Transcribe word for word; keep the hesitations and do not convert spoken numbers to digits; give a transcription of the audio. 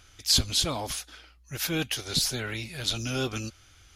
Yeats himself referred to this theory as an urban